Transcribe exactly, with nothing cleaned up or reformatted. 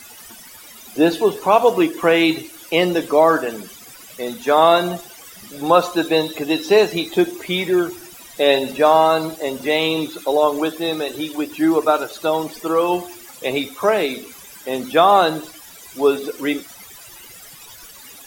This was probably prayed in the garden. And John must have been, because it says he took Peter and John and James along with him, and he withdrew about a stone's throw, and he prayed. And John was re-